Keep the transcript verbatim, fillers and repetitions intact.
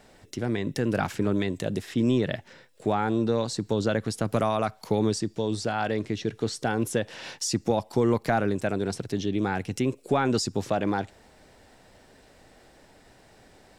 Effettivamente andrà finalmente a definire quando si può usare questa parola, come si può usare, in che circostanze si può collocare all'interno di una strategia di marketing, quando si può fare marketing.